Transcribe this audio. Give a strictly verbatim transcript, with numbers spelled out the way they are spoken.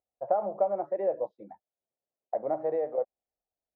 Estábamos buscando una serie de cocinas, alguna serie de co-